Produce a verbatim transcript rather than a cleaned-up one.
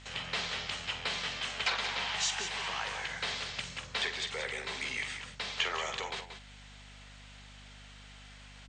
Spitfire. Take this bag and leave. Turn around, don't.